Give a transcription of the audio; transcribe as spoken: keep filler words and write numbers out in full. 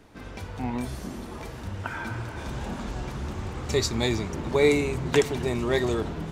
Mm. Tastes amazing. Way different than regular